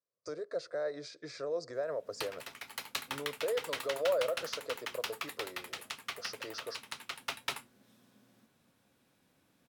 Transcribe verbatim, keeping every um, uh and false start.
turi kažką iš, iš realaus gyvenimo pasiėmę. Nu taip, nu galvoju, yra kažkokie tai prototipai, kažkokie iš kažkokie.